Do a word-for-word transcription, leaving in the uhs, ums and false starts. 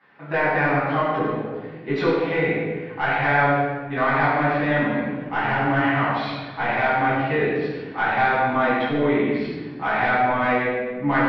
that that uncomfortable. It's okay. I have, you know, I have my family. I have my house. I have my kids. I have my toys. I have my my